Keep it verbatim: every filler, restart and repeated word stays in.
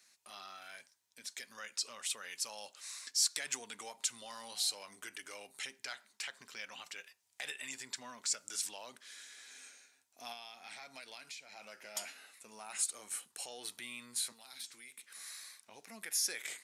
Uh, it's getting right. Oh, sorry. It's all scheduled to go up tomorrow, so I'm good to go. Technically, I don't have to edit anything tomorrow except this vlog. Uh, I had my lunch. I had like a, the last of Paul's beans from last week. I hope I don't get sick.